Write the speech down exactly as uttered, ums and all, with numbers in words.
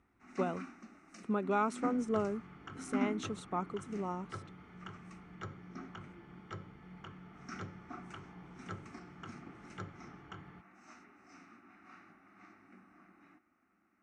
Well, if my glass runs low, the sand shall sparkle to the last.